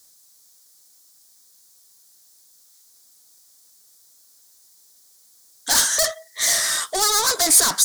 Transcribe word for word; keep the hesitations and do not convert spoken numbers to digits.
ว่ามันเป็นศัพท์